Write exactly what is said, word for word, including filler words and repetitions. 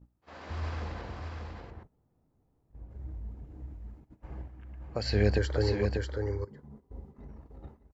Посоветуй что-нибудь.